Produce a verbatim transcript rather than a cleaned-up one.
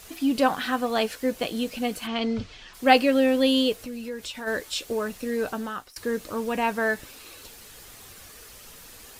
If you don't have a life group that you can attend regularly through your church or through a MOPS group or whatever,